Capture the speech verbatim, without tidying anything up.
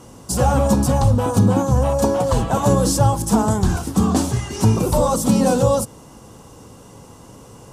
Da wo ich auftank, bevor es wieder los